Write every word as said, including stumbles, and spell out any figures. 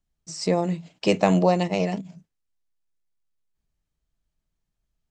Canciones, qué tan buenas eran.